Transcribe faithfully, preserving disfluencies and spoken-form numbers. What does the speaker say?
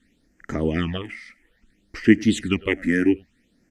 kałamarz, przycisk do papieru,